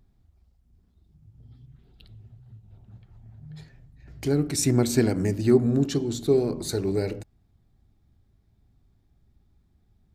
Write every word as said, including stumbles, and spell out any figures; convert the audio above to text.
Claro que sí, Marcela, me dio mucho gusto saludarte.